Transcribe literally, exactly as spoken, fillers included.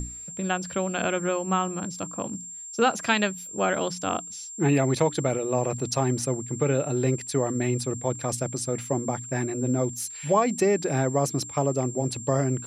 in Landskrona, Örebro, Malmö and Stockholm. So that's kind of where it all starts. And yeah, we talked about it a lot at the time, so we can put a, a link to our main sort of podcast episode from back then in the notes. Why did uh, Rasmus Paludan want to burn